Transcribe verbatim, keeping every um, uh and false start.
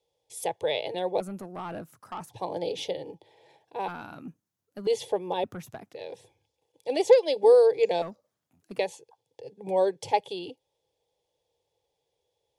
separate, and there wasn't a lot of cross-pollination, um, at least from my perspective. And they certainly were, you know, I guess, more techie.